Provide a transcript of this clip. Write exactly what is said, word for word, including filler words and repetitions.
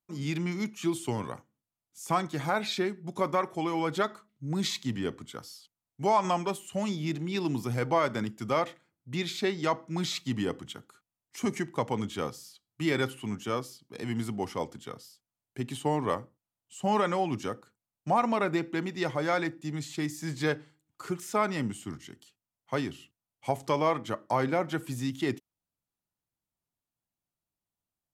yirmi üç yıl sonra sanki her şey bu kadar kolay olacakmış gibi yapacağız. Bu anlamda son yirmi yılımızı heba eden iktidar bir şey yapmış gibi yapacak. Çöküp kapanacağız, bir yere tutunacağız ve evimizi boşaltacağız. Peki sonra? Sonra ne olacak? Marmara depremi diye hayal ettiğimiz şey sizce kırk saniye mi sürecek? Hayır, haftalarca, aylarca fiziki etki